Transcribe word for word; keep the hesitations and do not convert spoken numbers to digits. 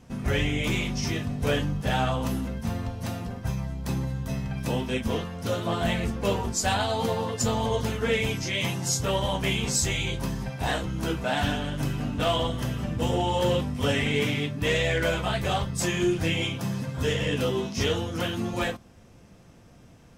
Great ship went down. Oh, they put the lifeboats out o'er the raging stormy sea, and the band on board played Nearer I Got to Thee. Little children wept